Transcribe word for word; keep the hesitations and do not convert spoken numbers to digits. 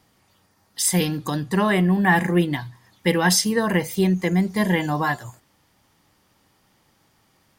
Se encontró en una ruina, pero ha sido recientemente renovado.